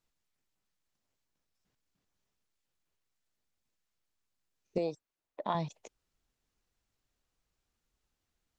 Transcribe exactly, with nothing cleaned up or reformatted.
Sí. Ay,